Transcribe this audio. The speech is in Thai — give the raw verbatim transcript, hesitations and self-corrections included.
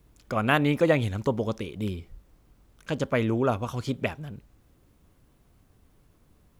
ก่อนหน้านี้ก็ยังเห็นทำตัวปกติดีก็จะไปรู้ล่ะว่าเขาคิดแบบนั้น